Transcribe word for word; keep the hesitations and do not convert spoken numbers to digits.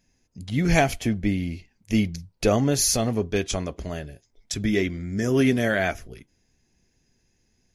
You have to be the dumbest son of a bitch on the planet to be a millionaire athlete.